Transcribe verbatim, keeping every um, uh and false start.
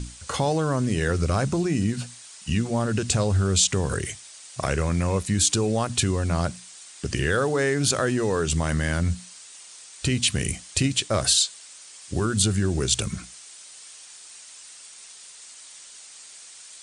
caller on the air that I believe you wanted to tell her a story. I don't know if you still want to or not, but the airwaves are yours, my man. Teach me, teach us, words of your wisdom.